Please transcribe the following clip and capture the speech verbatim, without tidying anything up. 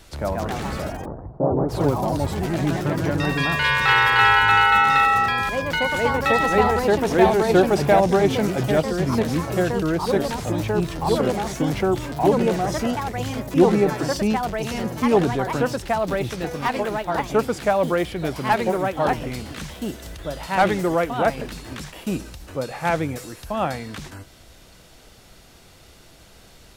calibration set. So it's almost using current generator now. Razor surface, razor surface, razor surface, razor surface calibration, adjusting the unique characteristics of each surface to ensure you'll be able to see, you'll be able to see and feel the difference. Surface calibration is an important part. Surface calibration is an important part of gaming. Key, but having the right weapon is key, but having it refined